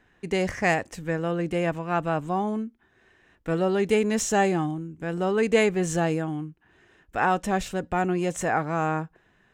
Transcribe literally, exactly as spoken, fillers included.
לידי חטא ולא לידי עבירה ועוון, ולא לידי ניסיון, ולא לידי ביזיון, ואל תשלט בנו יצר הרע,